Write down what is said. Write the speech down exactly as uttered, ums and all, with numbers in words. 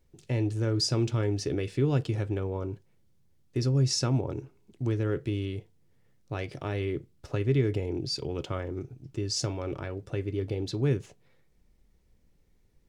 And though sometimes it may feel like you have no one, there's always someone, whether it be like I play video games all the time, there's someone I will play video games with.